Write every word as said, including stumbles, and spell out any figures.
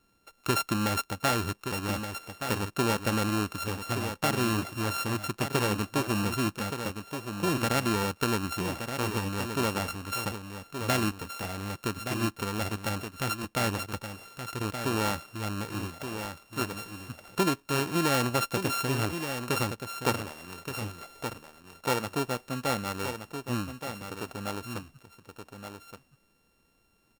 keskinäistä vaihetta ja tervetuloa tämän julkisen sanan pariin, jossa nyt sitten todellakin puhumme siitä, kuinka radio- ja televisio-ohjelmia tulevaisuudessa välitetään ja tietysti liittyen lähdetään tästä päivästä. Tervetuloa Janne Yli. Tulitte Yleen vasta tässä ihan kesän korvaan. Kolme kuukautta on täynnä ollut. Kolme kuukautta on täynnä ollut. Kukuun alussa.